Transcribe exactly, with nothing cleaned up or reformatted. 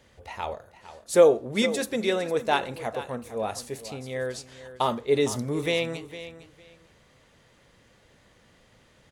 power. So we've just been dealing with that in Capricorn for the last fifteen years. Um, it is moving